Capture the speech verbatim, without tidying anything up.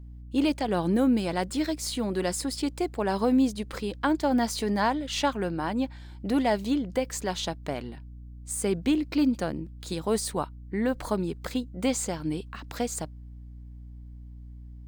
Il est alors nommé à la direction de la Société pour la remise du prix international Charlemagne de la ville d'Aix-la-Chapelle. C'est Bill Clinton qui reçoit le premier prix décerné après sa